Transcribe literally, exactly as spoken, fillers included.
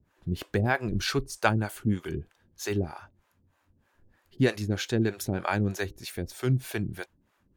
mich bergen im Schutz deiner Flügel. Selah. Hier an dieser Stelle im Psalm einundsechzig, Vers fünf finden wir